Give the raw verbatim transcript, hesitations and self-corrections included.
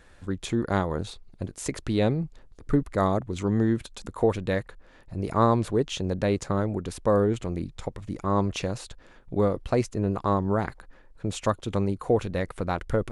every two hours, and at six p m the poop guard was removed to the quarter-deck, and the arms which, in the daytime, were disposed on the top of the arm-chest, were placed in an arm-rack, constructed on the quarter-deck for that purpose.